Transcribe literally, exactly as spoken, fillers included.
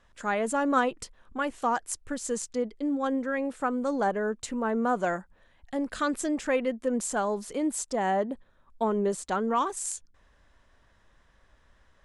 Try as I might, my thoughts persisted in wandering from the letter to my mother, and concentrated themselves instead on Miss Dunross.